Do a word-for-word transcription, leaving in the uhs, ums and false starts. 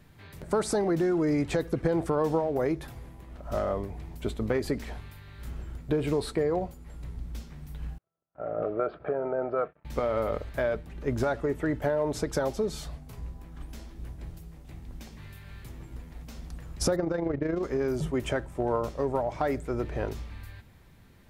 First thing we do, we check the pin for overall weight. Um, just a basic digital scale. Uh, this pin ends up uh, at exactly three pounds, six ounces. Second thing we do is we check for overall height of the pin.